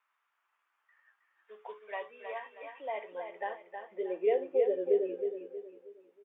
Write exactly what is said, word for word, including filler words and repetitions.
Su cofradía es la Hermandad del Gran Poder de Dios.